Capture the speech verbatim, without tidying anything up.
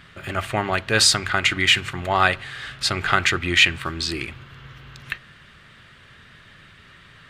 in a form like this, some contribution from y, some contribution from z.